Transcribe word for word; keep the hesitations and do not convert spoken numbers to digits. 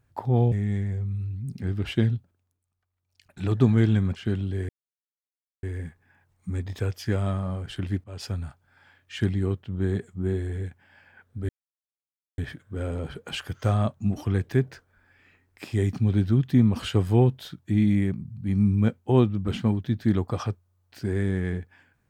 כה לבשל. לא דומה למשל מדיטציה של ויפאסנה, של להיות ב, ב, ב, בהשקטה מוחלטת, כי ההתמודדות עם מחשבות היא, היא מאוד משמעותית והיא לוקחת